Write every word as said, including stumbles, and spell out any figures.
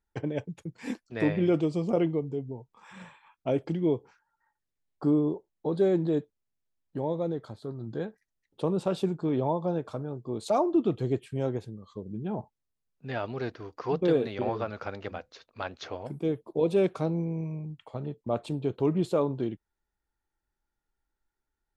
간에 하여튼 돈 네. 빌려줘서 사는 건데 뭐. 아 그리고 그 어제 이제 영화관에 갔었는데 저는 사실 그 영화관에 가면 그 사운드도 되게 중요하게 생각하거든요. 네, 아무래도 그것 근데 때문에 예, 영화관을 가는 게 많, 많죠. 근데 어제 간 관이 마침 이제 돌비 사운드 이렇게